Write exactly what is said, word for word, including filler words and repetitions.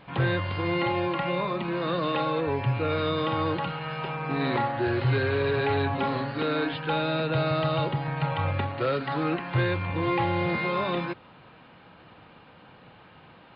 در زلف خوبان